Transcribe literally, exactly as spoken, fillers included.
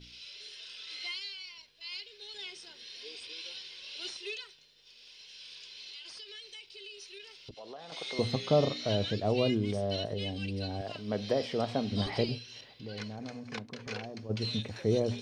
Hvad, hvad er det mod, altså? Mod Slytter. Mod Slytter? Er der så mange, der ikke kan lide Slytter؟ والله انا كنت بفكر آه، في الاول آه، يعني آه، ما ابداش مثلا بمحل، لان انا ممكن ما يكونش معايا البادجت مكفيه